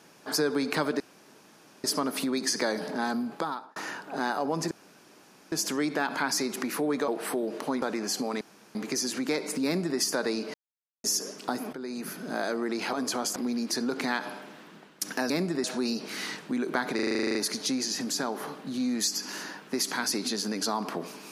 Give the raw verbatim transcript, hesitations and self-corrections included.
So we covered this one a few weeks ago, um, but uh, I wanted just to read that passage before we go for point study this morning, because as we get to the end of this study, I believe uh, really helpful to us that we need to look at. At the end of this, we we look back at it because Jesus himself used this passage as an example.